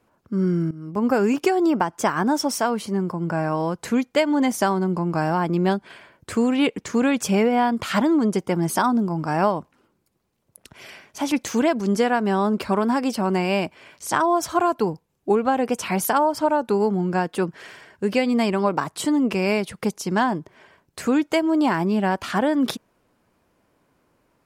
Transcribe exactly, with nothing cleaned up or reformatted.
음, 뭔가 의견이 맞지 않아서 싸우시는 건가요? 둘 때문에 싸우는 건가요? 아니면 둘이, 둘을 제외한 다른 문제 때문에 싸우는 건가요? 사실 둘의 문제라면 결혼하기 전에 싸워서라도, 올바르게 잘 싸워서라도 뭔가 좀 의견이나 이런 걸 맞추는 게 좋겠지만, 둘 때문이 아니라 다른 기...